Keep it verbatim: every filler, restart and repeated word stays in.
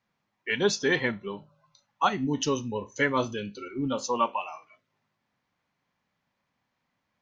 En este ejemplo, hay muchos morfemas dentro de una sola palabra.